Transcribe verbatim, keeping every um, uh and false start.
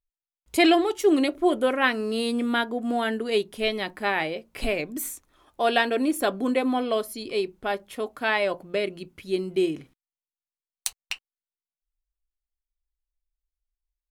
Telo mochung'ne puodho rang'iny mag mwandu ei Kenya kae, K E B S, olando ni sabunde molosi ei pacho kae ok ber gi pien del.